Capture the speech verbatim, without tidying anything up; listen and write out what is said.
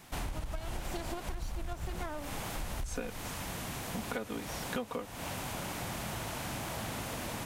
também se as outras estivessem mal. Certo, um bocado isso, concordo.